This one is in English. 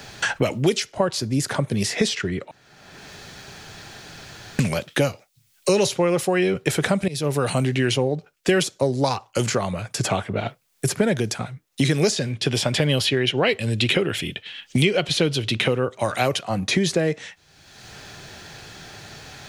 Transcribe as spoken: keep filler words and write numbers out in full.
about which parts of these companies' history and let go. A little spoiler for you, if a company is over one hundred years old, there's a lot of drama to talk about. It's been a good time. You can listen to the Centennial series right in the Decoder feed. New episodes of Decoder are out on Tuesday.